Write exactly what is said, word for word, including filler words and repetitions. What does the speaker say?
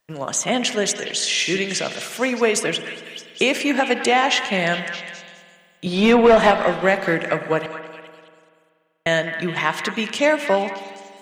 In Los Angeles, there's shootings on the freeways. There's, if you have a dash cam, you will have a record of what, and you have to be careful